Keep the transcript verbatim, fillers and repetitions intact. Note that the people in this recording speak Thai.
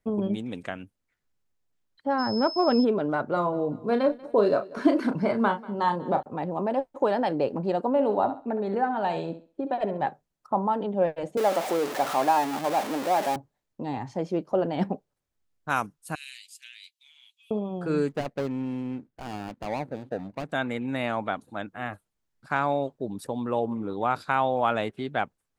อืคุณมิ้นท์เหมมือนกันใช่เมื่อพอบางทีเหมือนแบบเราไม่ได้คุยกับเพื่อนต่างเพศมานานแบบหมายถึงว่าไม่ได้คุยตั้งแต่เด็กบางทีเราก็ไม่รู้ว่ามันมีเรื่องอะไรที่เป็นแบบ common interest ที่เราจะคุยกับเขาได้นะเพราะแบบมันก็อาจจะไงอะใช้ชีวิตคนละแนวครับใช่ใช่อืคือจะมเป็นอ่าแต่ว่าผมผมก็จะเน้นแนวแบบเหมือนอ่ะเข้ากลุ่มชมรมหรือว่าเข้าอะไรที่แบบ